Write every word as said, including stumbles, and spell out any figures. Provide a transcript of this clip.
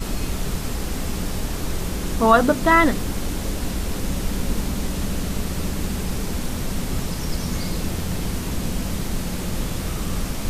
هو الباب بتاعنا.